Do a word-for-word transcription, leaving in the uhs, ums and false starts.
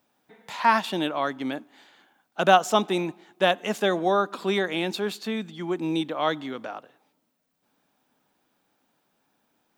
passionate argument about something that if there were clear answers to, you wouldn't need to argue about it.